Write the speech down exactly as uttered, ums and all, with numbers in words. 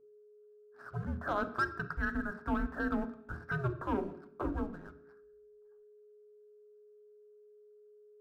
Springtime first appeared in a story titled A String of Pearls, a Romance.